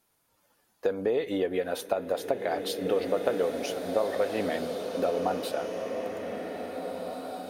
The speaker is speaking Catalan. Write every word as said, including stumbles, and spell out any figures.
També hi havien estat destacats dos batallons del regiment d'Almansa.